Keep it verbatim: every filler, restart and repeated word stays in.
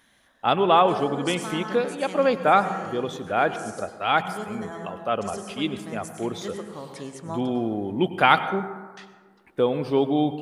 Anular o jogo do Benfica e aproveitar velocidade, contra-ataques, tem o Lautaro Martinez, tem a força do Lukaku. Então, um jogo